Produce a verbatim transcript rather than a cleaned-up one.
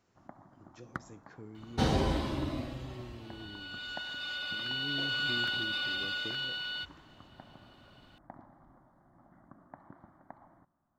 jobs and career. Okay.